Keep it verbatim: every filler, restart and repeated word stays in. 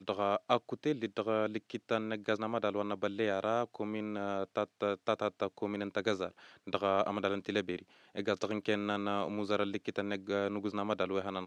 Daga akute liddaga likitan gazna madal wana balle yara commune tat tat commune tagazal daga amadal tilaberi egaz tagin ken na muzara likitan neg nuguzna madal we hanan